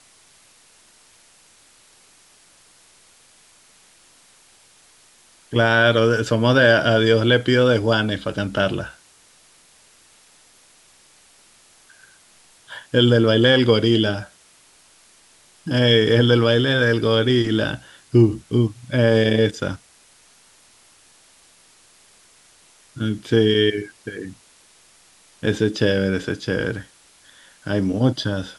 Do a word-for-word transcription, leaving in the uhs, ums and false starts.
Claro, de- somos de A Dios le pido de Juanes para cantarla. El del baile del gorila. Ey, el del baile del gorila. Uh, uh, esa. Sí, sí. Ese es chévere, ese es chévere. Hay muchas.